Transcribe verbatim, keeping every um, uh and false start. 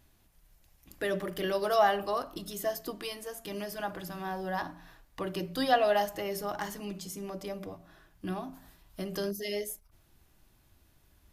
pero porque logró algo y quizás tú piensas que no es una persona madura porque tú ya lograste eso hace muchísimo tiempo, ¿no? Entonces,